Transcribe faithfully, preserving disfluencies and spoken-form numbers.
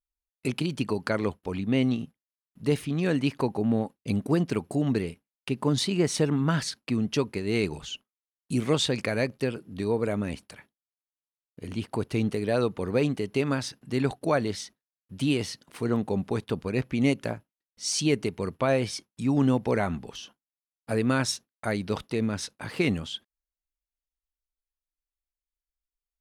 El crítico Carlos Polimeni definió el disco como encuentro cumbre que consigue ser más que un choque de egos y roza el carácter de obra maestra. El disco está integrado por veinte temas, de los cuales diez fueron compuestos por Spinetta, siete por Páez y uno por ambos. Además, hay dos temas ajenos,